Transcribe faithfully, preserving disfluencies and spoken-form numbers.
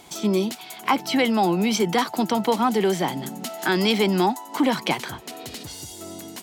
Ciné, actuellement au Musée d'Art Contemporain de Lausanne. Un événement couleur quatre.